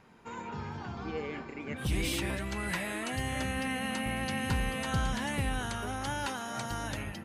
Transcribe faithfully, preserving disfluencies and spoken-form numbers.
ये एंट्री है, ये शर्म है।